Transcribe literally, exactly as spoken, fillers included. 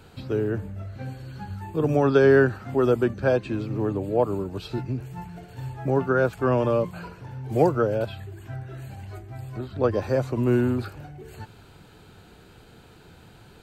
There. A little more there where that big patch is, where the water was sitting. More grass growing up. More grass. This is like a half a move.